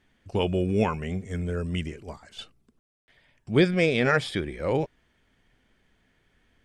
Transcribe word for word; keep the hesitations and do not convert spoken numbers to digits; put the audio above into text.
global warming in their immediate lives. With me in our studio,